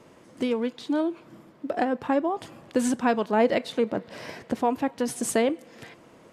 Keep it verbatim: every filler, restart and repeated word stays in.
the original uh, PyBoard. This is a PyBoard Lite, actually, but the form factor is the same.